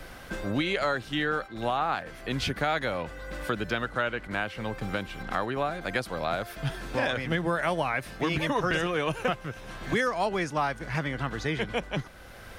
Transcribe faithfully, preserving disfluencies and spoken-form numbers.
We are here live in Chicago for the Democratic National Convention. Are we live? I guess we're live. Well, yeah, I mean, I mean we're alive. We're, we're barely alive. We're always live having a conversation.